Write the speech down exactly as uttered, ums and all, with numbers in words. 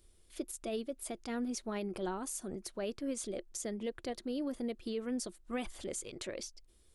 Fitzdavid set down his wine glass on its way to his lips and looked at me with an appearance of breathless interest.